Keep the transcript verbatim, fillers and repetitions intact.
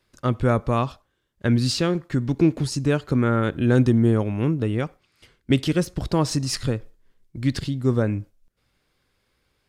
un peu à part, un musicien que beaucoup considèrent comme un, l'un des meilleurs au monde d'ailleurs, mais qui reste pourtant assez discret, Guthrie Govan.